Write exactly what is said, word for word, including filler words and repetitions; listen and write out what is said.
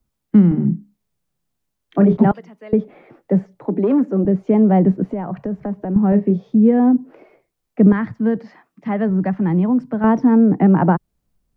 Mhm. Und ich glaube Okay. tatsächlich, das Problem ist so ein bisschen, weil das ist ja auch das, was dann häufig hier gemacht wird, teilweise sogar von Ernährungsberatern, ähm, aber